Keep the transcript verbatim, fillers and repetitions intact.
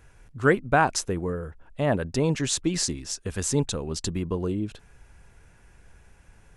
Great bats they were, and a dangerous species, if Jacinto was to be believed.